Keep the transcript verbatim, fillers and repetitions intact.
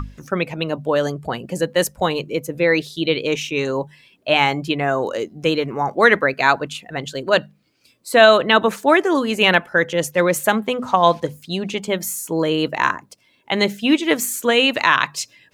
from becoming a boiling point, because at this point it's a very heated issue and, you know, they didn't want war to break out, which eventually it would. So now before the Louisiana Purchase, there was something called the Fugitive Slave Act. And the Fugitive Slave Act